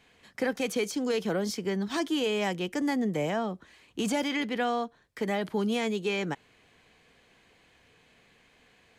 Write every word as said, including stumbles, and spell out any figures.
그렇게 제 친구의 결혼식은 화기애애하게 끝났는데요. 이 자리를 빌어 그날 본의 아니게